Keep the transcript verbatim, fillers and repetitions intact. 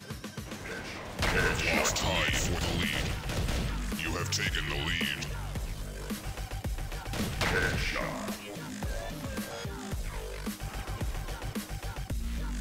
Lost tied for the lead. You have taken the lead. Headshot.